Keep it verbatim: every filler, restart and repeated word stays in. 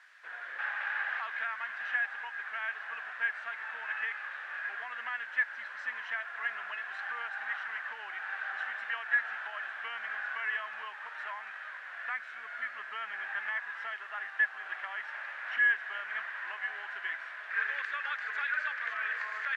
OK, I managed to shout above the crowd as Villa prepared to take a corner kick, but one of the main objectives for Sing and Shout for England when it was first initially recorded was for it to be identified as Birmingham's very own World Cup song. Thanks to the people of Birmingham can now say that that is definitely the case. Cheers Birmingham, love you all to bits. I'd also like to take this opportunity to say